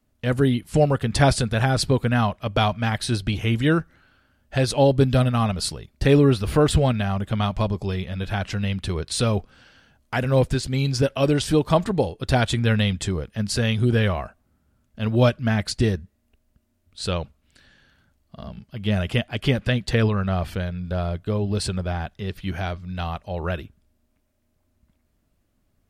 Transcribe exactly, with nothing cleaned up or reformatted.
every former contestant that has spoken out about Max's behavior has all been done anonymously. Taylor is the first one now to come out publicly and attach her name to it. So I don't know if this means that others feel comfortable attaching their name to it and saying who they are and what Max did. So, um, again, I can't I can't thank Taylor enough, and uh, go listen to that if you have not already.